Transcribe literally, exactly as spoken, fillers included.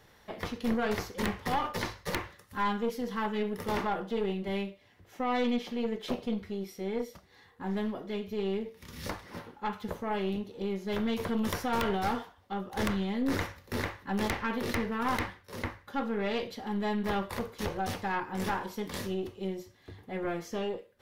chicken roast in a pot, and this is how they would go about doing. They fry initially the chicken pieces, and then what they do after frying is they make a masala of onions and then add it to that, cover it, and then they'll cook it like that, and that essentially is a roast. So